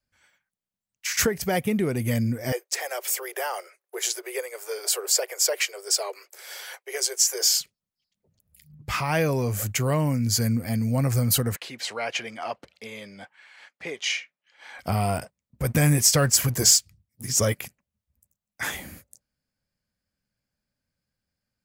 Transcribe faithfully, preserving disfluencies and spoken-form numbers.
tricked back into it again at ten up, three down, which is the beginning of the sort of second section of this album, because it's this pile of drones and, and one of them sort of keeps ratcheting up in pitch. Uh, but then it starts with this, these like,